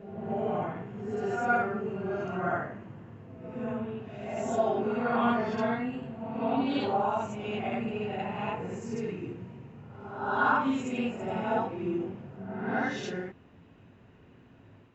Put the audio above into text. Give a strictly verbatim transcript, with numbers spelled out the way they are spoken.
more to discover who we really were. You know me? And so when you're on a journey, don't get lost in everything that happens to you. Allow these things to help you nurture